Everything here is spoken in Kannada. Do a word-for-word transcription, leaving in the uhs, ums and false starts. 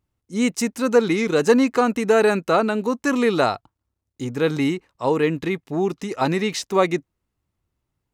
ಈ ಚಿತ್ರದಲ್ಲಿ ರಜನೀಕಾಂತ್ ಇದಾರೆ ಅಂತ ನಂಗೊತ್ತಿರ್ಲಿಲ್ಲ. ಇದ್ರಲ್ಲಿ ಅವ್ರ್ ಎಂಟ್ರಿ ಪೂರ್ತಿ ಅನಿರೀಕ್ಷಿತ್ವಾಗಿತ್.